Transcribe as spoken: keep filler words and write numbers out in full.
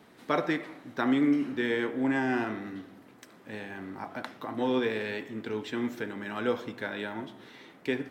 Parte también de una, eh, a, a modo de introducción fenomenológica, digamos, que